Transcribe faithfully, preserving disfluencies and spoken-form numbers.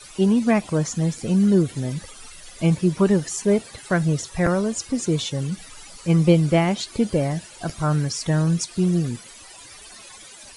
any recklessness in movement, and he would have slipped from his perilous position and been dashed to death upon the stones beneath.